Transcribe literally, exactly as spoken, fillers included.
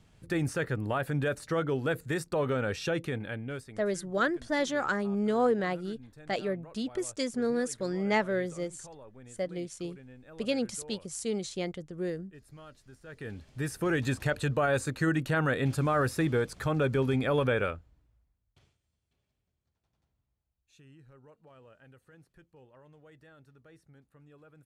fifteen second life and death struggle left this dog owner shaken and nursing. There is one pleasure I know, Maggie, that your deepest dismalness will never resist, said Lucy, beginning to speak as soon as she entered the room. It's March the second. This footage is captured by a security camera in Tamara Siebert's condo building elevator. She, her Rottweiler and a friend's pit bull are on the way down to the basement from the eleventh